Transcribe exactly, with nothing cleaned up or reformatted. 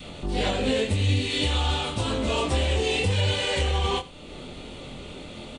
Qué alegría cuando me